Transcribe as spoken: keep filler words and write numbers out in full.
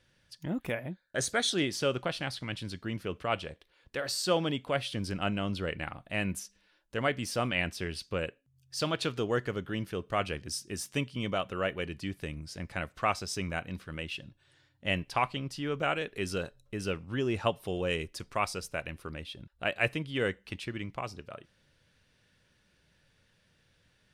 Okay. Especially, so the Question Asker mentions a greenfield project. There are so many questions and unknowns right now, and there might be some answers, but so much of the work of a greenfield project is is thinking about the right way to do things and kind of processing that information. And talking to you about it is a is a really helpful way to process that information. I, I think you're contributing positive value.